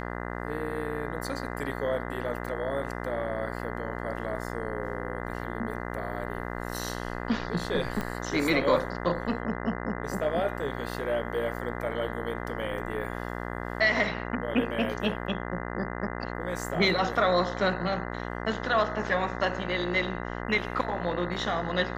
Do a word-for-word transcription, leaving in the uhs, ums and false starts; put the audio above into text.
E non so se ti ricordi l'altra volta che abbiamo parlato degli elementari. Invece sì, mi ricordo. Volta, questa volta mi piacerebbe affrontare l'argomento medie. Eh. Quale medie? Come stai? Sì, l'altra volta, l'altra volta siamo stati nel, nel, nel comodo, diciamo, nel